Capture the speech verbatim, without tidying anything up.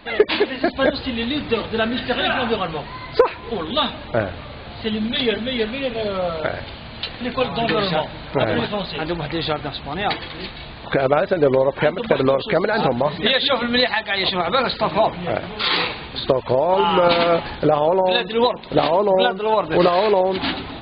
Les Espagnols, c'est les leaders de la Méditerranée et de l'environnement. صح والله c'est les meilleurs meilleurs meilleurs l'école d'environnement les Français عندهم واحد لي جاردان اسبانيا كابعات عندهم الأوروب كامل كامل الأوروب كامل عندهم هي شوف المليحة كاع شوف عبالك ستوكهولم ستوكهولم لا هولندا لا هولندا ولا هولندا